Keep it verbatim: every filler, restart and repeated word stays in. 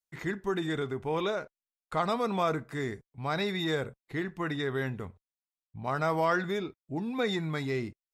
கீழ்ப்படுகிறது போல கணவன்மாருக்கு மனைவியர் கீழ்ப்படிய வேண்டும். மணவாழ்வில் உண்மையின்மையை